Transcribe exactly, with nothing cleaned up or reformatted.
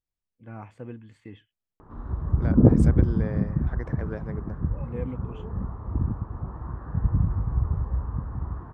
ده على حساب البلاي ستيشن. لا، حساب الحاجات الحلوه اللي احنا جبناها. اللي هي من الكشك.